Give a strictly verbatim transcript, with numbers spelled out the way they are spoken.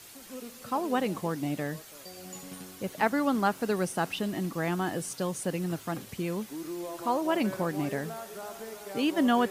Call a wedding coordinator. If everyone left for the reception and Grandma is still sitting in the front pew, call a wedding coordinator. They even know what